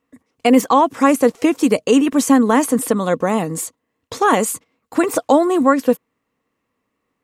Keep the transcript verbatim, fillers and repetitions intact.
And is all priced at fifty to eighty percent less than similar brands. Plus, Quince only works with